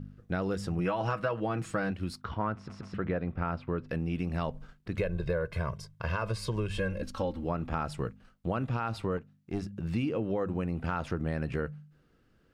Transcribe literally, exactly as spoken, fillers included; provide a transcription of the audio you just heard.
Now listen, we all have that one friend who's constantly forgetting passwords and needing help to get into their accounts. I have a solution. It's called one password. one password is the award-winning password manager